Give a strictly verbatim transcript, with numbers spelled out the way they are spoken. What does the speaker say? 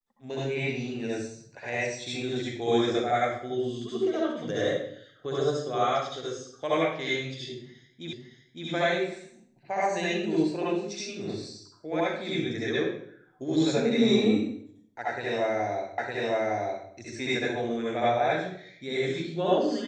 mangueirinhas, restinhos de coisa, parafusos, tudo que ela puder, coisas plásticas, cola quente, e e vai fazendo os produtinhos com aquilo, entendeu? Usa Uhum. aquele aquela aquela escrita como uma embalagem, e aí fica igualzinho